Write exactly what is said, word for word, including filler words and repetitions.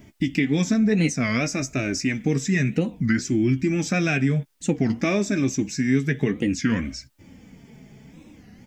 y que gozan de mesadas hasta de cien por ciento de su último salario, soportados en los subsidios de Colpensiones.